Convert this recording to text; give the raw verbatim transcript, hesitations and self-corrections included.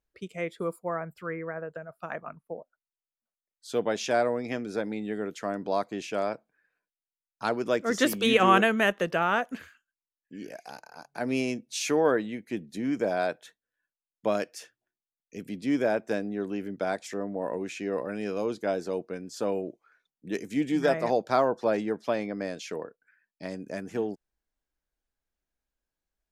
P K to a four on three rather than a five on four. So by shadowing him, does that mean you're going to try and block his shot? I would like or to just see be on him at the dot. Yeah, I mean, sure, you could do that, but if you do that, then you're leaving Backstrom or Oshie or, or any of those guys open. So if you do that right. the whole power play, you're playing a man short, and and he'll